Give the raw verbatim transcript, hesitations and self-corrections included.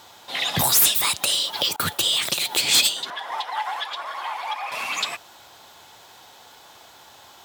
Pour s'évader, écoutez R Q G.